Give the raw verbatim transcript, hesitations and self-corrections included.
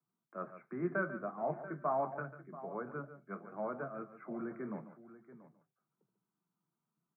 Das später wieder aufgebaute Gebäude wird heute als Schule genutzt.